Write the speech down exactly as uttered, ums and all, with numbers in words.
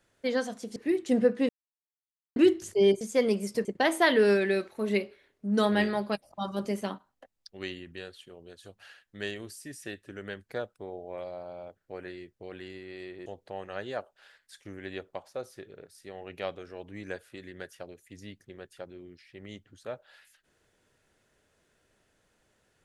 Déjà certifié plus, tu ne peux plus le but, c'est si elle n'existe c'est pas ça le le projet, Oui. normalement, quand ils ont inventé ça. Oui, bien sûr, bien sûr. Mais aussi, c'était le même cas pour, euh, pour les, pour les cent ans en arrière. Ce que je voulais dire par ça, c'est euh, si on regarde aujourd'hui la, phy- les matières de physique, les matières de chimie, tout ça,